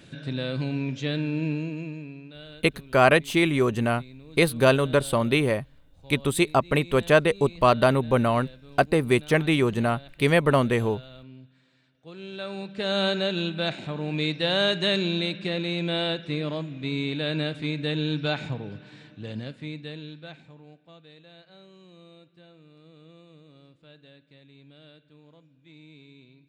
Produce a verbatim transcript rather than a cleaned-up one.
ਇੱਕ ਕਾਰਜਸ਼ੀਲ ਯੋਜਨਾ ਇਸ ਗੱਲ ਨੂੰ ਦਰਸਾਉਂਦੀ ਹੈ ਕਿ ਤੁਸੀਂ ਆਪਣੀ ਤਵਚਾ ਦੇ ਉਤਪਾਦਾਂ ਨੂੰ ਬਣਾਉਣ ਅਤੇ ਵੇਚਣ ਦੀ ਯੋਜਨਾ ਕਿਵੇਂ ਬਣਾਉਂਦੇ ਹੋ। قل لو كان البحر مدادا لكلمات ربي لنفد البحر لنفد البحر قبل أن تنفد كلمات ربي